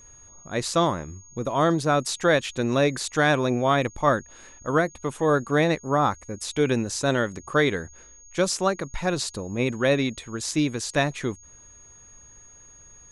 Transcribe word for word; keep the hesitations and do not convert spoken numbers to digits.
I saw him, with arms outstretched and legs straddling wide apart, erect before a granite rock that stood in the center of the crater, just like a pedestal made ready to receive a statue of